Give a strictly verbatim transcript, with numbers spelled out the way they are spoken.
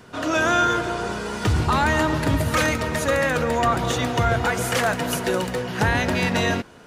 I am conflicted, watching where I step still, hanging in